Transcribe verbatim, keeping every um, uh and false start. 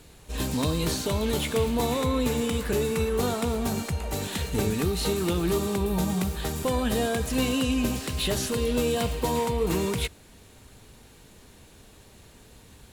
Моє сонечко, мої крила, дивлюсь і ловлю погляд твій, щасливий я поруч.